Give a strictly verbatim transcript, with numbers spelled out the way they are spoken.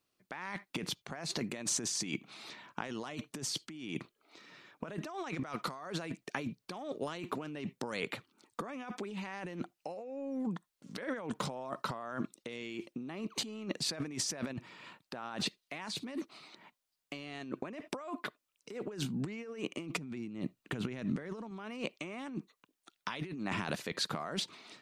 back gets pressed against the seat. I like the speed. What I don't like about cars, I, I don't like when they break. Growing up, we had an old, very old car, car a nineteen seventy-seven Dodge Asmod, and when it broke, it was really inconvenient because we had very little money and I didn't know how to fix cars.